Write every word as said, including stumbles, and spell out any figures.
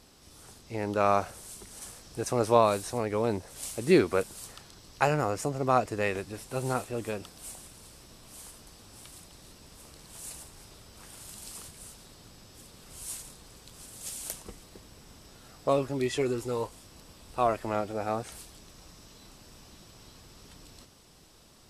And uh, this one as well, I just want to go in. I do, but I don't know, there's something about it today that just does not feel good. Well, we can be sure there's no power coming out to the house.